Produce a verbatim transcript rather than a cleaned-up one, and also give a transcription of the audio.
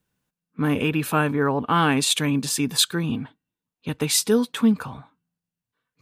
My eighty-five-year-old eyes strain to see the screen, yet they still twinkle.